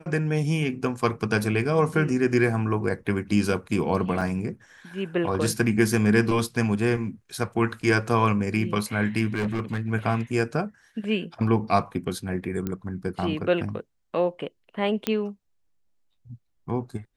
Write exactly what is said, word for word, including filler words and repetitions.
दिन में ही एकदम फर्क पता चलेगा, और फिर जी धीरे धीरे हम लोग एक्टिविटीज आपकी और जी बढ़ाएंगे। जी और बिल्कुल। जिस तरीके से मेरे दोस्त ने मुझे सपोर्ट किया था और मेरी जी पर्सनालिटी डेवलपमेंट में काम किया था, जी हम लोग आपकी पर्सनालिटी डेवलपमेंट पे काम जी करते हैं। बिल्कुल। ओके। Thank you. ओके।